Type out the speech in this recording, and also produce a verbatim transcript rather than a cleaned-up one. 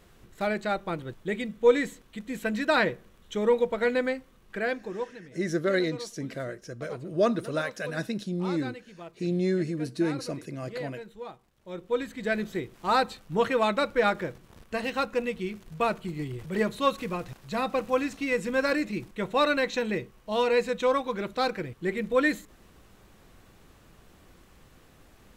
साढ़े चार पाँच बजे। लेकिन पुलिस कितनी संजीदा है चोरों को पकड़ने में, क्राइम को रोकने में। He's a very interesting character, but a wonderful actor, and I think he knew he knew he was doing something iconic. और पुलिस की जानिब से आज मौके वारदात पे आकर तहकीकात करने की बात की गई है। बड़ी अफसोस की बात है, जहां पर पुलिस की ये जिम्मेदारी थी कि फौरन एक्शन ले और ऐसे चोरों को गिरफ्तार करें, लेकिन पुलिस